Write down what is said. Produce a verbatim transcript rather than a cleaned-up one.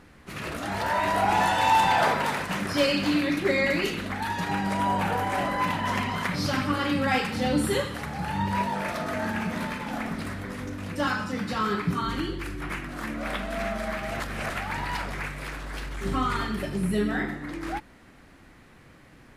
J D McCrary, Shahadi Wright Joseph, Doctor John Connie, Hans Zimmer,